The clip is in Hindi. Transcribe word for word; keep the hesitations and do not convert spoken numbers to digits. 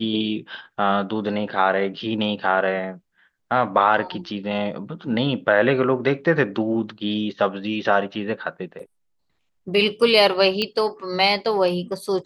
कि आ, दूध नहीं खा रहे, घी नहीं खा रहे हैं। हाँ, बाहर की हाँ चीजें बस नहीं, पहले के लोग देखते थे दूध घी सब्जी सारी चीजें खाते थे। बिल्कुल यार, वही तो मैं तो वही को सोच